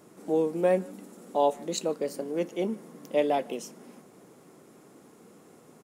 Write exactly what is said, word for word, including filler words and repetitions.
movement of dislocation within a lattice.